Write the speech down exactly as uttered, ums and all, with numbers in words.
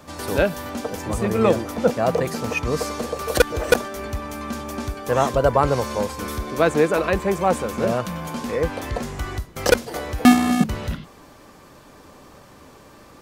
So, ne? Jetzt machen wir hier Klartext und Schluss. Der war bei der Bande noch draußen. Du weißt, wenn du jetzt an einen fängst, war es das, ne? Ja. Okay.